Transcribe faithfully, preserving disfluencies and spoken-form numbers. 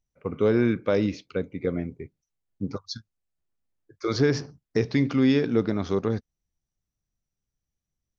por todo el país prácticamente. Entonces, entonces esto incluye lo que nosotros